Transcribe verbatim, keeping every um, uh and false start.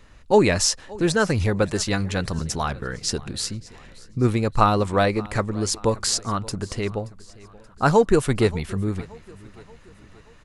"Oh yes, there's nothing here but this young gentleman's library," said Lucy, moving a pile of ragged, coverless books onto the table. "I hope you'll forgive me for moving."